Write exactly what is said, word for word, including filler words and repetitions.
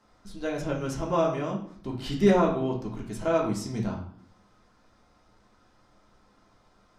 순장의 삶을 사모하며 또 기대하고 또 그렇게 살아가고 있습니다.